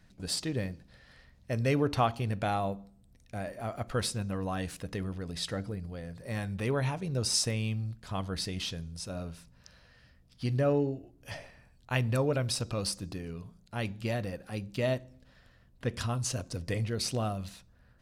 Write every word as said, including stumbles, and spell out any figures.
the student, and they were talking about uh, a person in their life that they were really struggling with. And they were having those same conversations of, you know, I know what I'm supposed to do. I get it. I get the concept of dangerous love,